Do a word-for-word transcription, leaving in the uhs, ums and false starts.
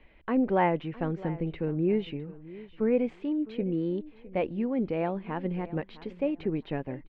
I'm glad you found something to amuse you, for it has seemed to me that you and Dale haven't had much to say to each other.